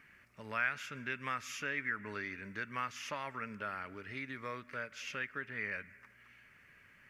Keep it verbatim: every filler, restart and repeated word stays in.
Alas, and did my Savior bleed, and did my sovereign die, would he devote that sacred head